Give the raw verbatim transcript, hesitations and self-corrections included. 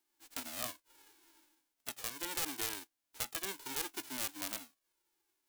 있잖아요. 전쟁이라는 게 절대적인 근거력도 중요하지만은